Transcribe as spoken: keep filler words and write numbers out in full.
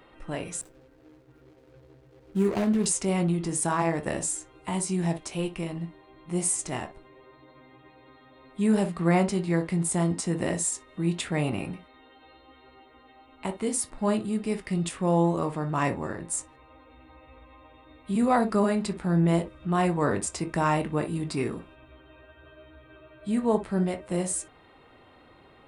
place. You understand you desire this as you have taken this step. You have granted your consent to this retraining. At this point, you give control over my words. You are going to permit my words to guide what you do. You will permit this